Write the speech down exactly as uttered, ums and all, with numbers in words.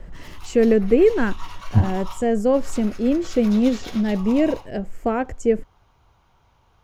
що людина – це зовсім інше, ніж набір фактів,